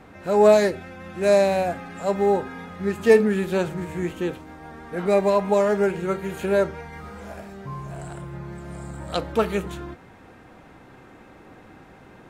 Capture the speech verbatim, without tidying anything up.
هو لأبو مستين مش تصميم فيشتر لما بعمر عمل زبك السلام الطقت